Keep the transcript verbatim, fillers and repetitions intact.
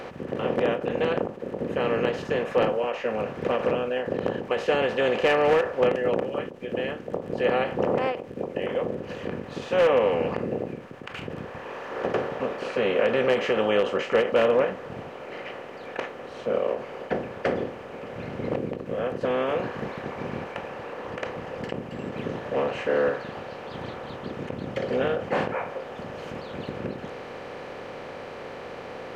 I've got the nut. Found a nice thin flat washer. I'm going to pop it on there. My son is doing the camera work. eleven-year-old boy. Good man. Say hi. Hi. There you go. So, let's see. I did make sure the wheels were straight, by the way. So, that's on. Washer. Nut.